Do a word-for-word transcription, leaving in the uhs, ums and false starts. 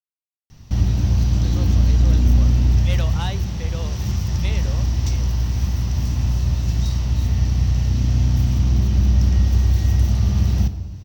Eso, eso es mejor. Pero hay, pero, pero, eh,